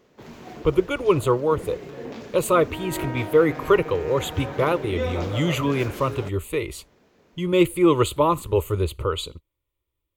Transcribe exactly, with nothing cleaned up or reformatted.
But the good ones are worth it. S I Ps can be very critical or speak badly of you, usually in front of your face. You may feel responsible for this person.